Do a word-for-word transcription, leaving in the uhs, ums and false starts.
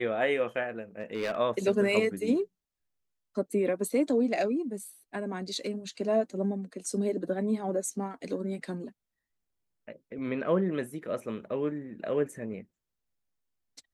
أيوه، أيوه فعلًا، أ هي آه، قصة الأغنية الحب دي. دي خطيرة، بس هي طويلة أوي، بس أنا ما عنديش أي مشكلة طالما أم كلثوم هي اللي بتغني هاقعد أسمع الأغنية كاملة. أ من أول المزيكا أصلًا، من أول أول ثانية.